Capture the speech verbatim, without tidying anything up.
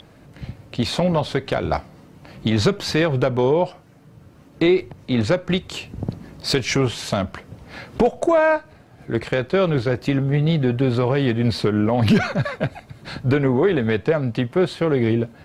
qui sont dans ce cas-là. Ils observent d'abord et ils appliquent cette chose simple. Pourquoi le Créateur nous a-t-il munis de deux oreilles et d'une seule langue? De nouveau, il les mettait un petit peu sur le grill.